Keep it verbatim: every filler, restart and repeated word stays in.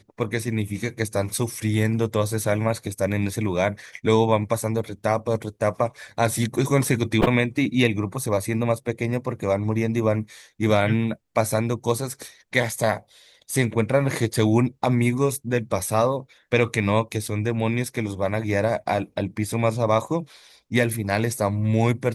porque significa que están sufriendo todas esas almas que están en ese lugar. Luego van pasando otra etapa, otra etapa, así co- consecutivamente, y el grupo se va haciendo más pequeño porque van muriendo y van, y van pasando cosas que hasta se encuentran que según amigos del pasado, pero que no, que son demonios que los van a guiar a- al al piso más abajo, y al final está muy